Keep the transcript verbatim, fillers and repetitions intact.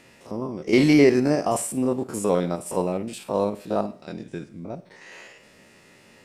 Tamam mı? Ellie yerine aslında bu kızı oynatsalarmış falan filan hani dedim ben.